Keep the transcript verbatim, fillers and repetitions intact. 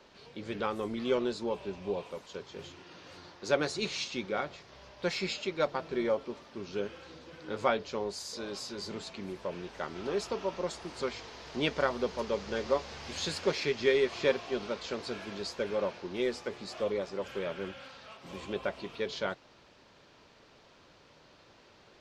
i wydano miliony złotych w błoto przecież. Zamiast ich ścigać, to się ściga patriotów, którzy walczą z, z, z ruskimi pomnikami. No jest to po prostu coś nieprawdopodobnego i wszystko się dzieje w sierpniu dwa tysiące dwudziestego roku. Nie jest to historia z roku, ja wiem, byśmy takie pierwsze